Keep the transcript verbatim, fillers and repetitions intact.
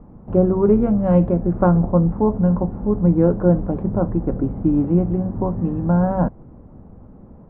แกรู้ได้ยังไงแกไปฟังคนพวกนั้นเขาพูดมาเยอะเกินไปหรือเปล่าพี่อย่าไปซีเรียสเรื่องพวกนี้มาก